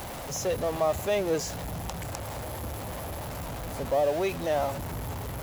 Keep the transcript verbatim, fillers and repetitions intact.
It's sitting on my fingers for about a week now.